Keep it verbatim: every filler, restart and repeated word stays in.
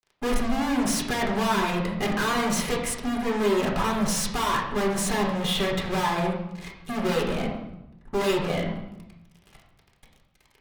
With wings spread wide and eyes fixed eagerly upon the spot where the sun was sure to ride, he waited, waited.